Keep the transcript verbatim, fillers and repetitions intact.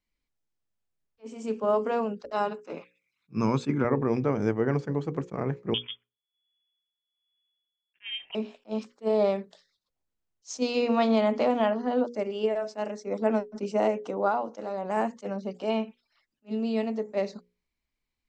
Sí, sí, sí, puedo preguntarte. No, sí, claro, pregúntame. Después que no sean cosas personales, pregúntame. Eh, Este, si mañana te ganaras la lotería, o sea, recibes la noticia de que, wow, te la ganaste, no sé qué, mil millones de pesos,